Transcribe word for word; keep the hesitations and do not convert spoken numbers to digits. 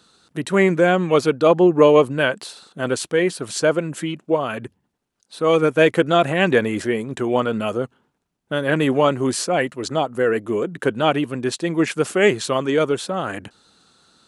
Between them was a double row of nets and a space of seven feet wide, so that they could not hand anything to one another, and anyone whose sight was not very good could not even distinguish the face on the other side.